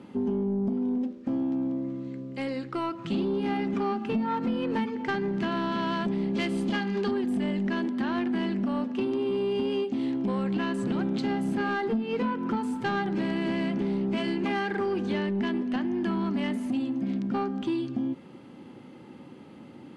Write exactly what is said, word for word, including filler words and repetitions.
El coqui, el coqui a mí me encanta, es tan dulce el cantar del coqui. Por las noches salir a acostarme, él me arrulla cantándome así, coqui.